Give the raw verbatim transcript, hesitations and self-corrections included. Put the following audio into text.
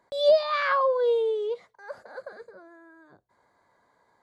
Yowie!